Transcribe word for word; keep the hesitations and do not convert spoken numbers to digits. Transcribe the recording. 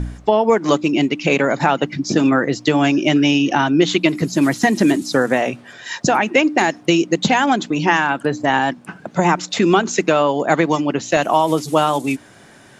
forward-looking indicator of how the consumer is doing in the uh, Michigan Consumer Sentiment Survey. So I think that the, the challenge we have is that perhaps two months ago, everyone would have said all is well. We